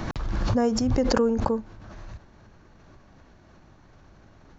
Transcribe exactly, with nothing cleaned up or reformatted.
найди петруньку